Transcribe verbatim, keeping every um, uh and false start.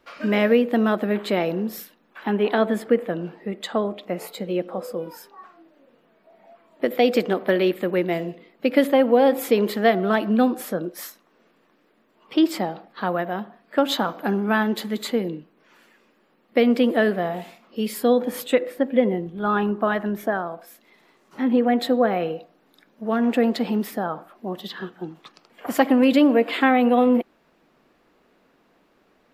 Mary, the mother of James, and the others with them who told this to the apostles. But they did not believe the women, because their words seemed to them like nonsense. Peter, however, got up and ran to the tomb. Bending over, he saw the strips of linen lying by themselves, and he went away, wondering to himself what had happened. The second reading, we're carrying on